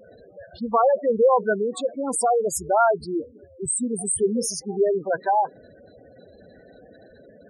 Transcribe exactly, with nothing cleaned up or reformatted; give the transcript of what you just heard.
que vai atender, obviamente, a quem sai da cidade, os filhos dos turistas que vierem para cá.